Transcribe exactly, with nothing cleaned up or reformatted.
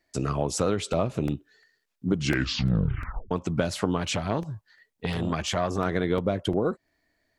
and all this other stuff. And, but Jason, I want the best for my child, and my child's not going to go back to work.